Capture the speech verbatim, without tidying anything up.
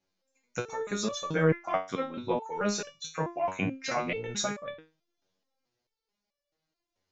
The park is also very popular with local residents for walking, jogging, and cycling.